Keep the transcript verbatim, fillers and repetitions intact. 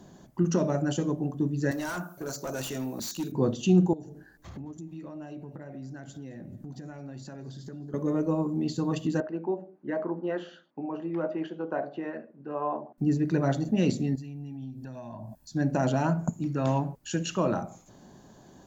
kluczowa z naszego punktu widzenia, która składa się z kilku odcinków. Umożliwi ona i poprawi znacznie funkcjonalność całego systemu drogowego w miejscowości Zakryków, jak również umożliwi łatwiejsze dotarcie do niezwykle ważnych miejsc, między innymi do cmentarza i do przedszkola.